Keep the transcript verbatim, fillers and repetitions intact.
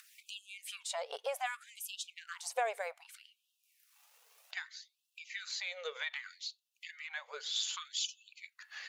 in future. Is there a conversation about that? Just very, very briefly. Yes. If you've seen the videos, I mean, it was so striking.